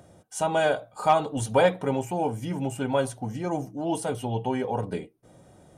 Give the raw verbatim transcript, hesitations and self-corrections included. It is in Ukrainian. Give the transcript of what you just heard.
Саме хан Узбек примусово ввів мусульманську віру в улусах Золотої Орди.